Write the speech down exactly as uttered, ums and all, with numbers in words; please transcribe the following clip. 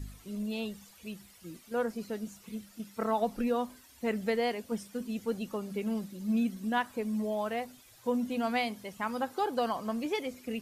i miei iscritti, loro si sono iscritti proprio per vedere questo tipo di contenuti. Midna che muore continuamente, siamo d'accordo o no? Non vi siete iscritti